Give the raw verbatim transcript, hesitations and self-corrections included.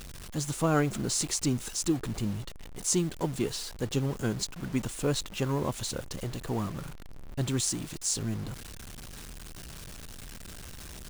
As the firing from the sixteenth still continued, it seemed obvious that General Ernst would be the first general officer to enter Coamo and to receive its surrender.